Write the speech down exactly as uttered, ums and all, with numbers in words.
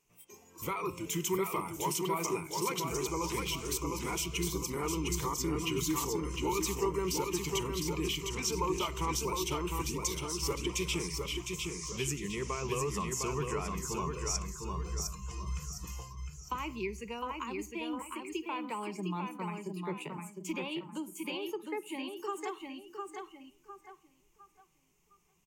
Valid through two twenty-five. While supplies last. Selection varies by location. Excludes Massachusetts, Maryland, Wisconsin, New Jersey, Florida. Loyalty program subject to terms and conditions. Visit Lowe's dot com slash terms for details. Subject to change. Subject to change. Visit your nearby Lowe's on Silver Drive in Columbus. Five years ago, Five I was years paying ago, sixty-five dollars a month for my subscriptions. Today, those same subscriptions cost a